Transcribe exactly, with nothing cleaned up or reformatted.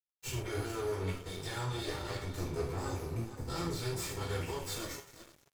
Gehören ehrliche Eigentum bewahren, dann sind sie bei der Wurzel